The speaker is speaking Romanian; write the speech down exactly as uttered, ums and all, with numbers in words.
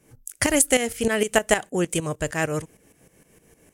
Care este finalitatea ultimă pe care o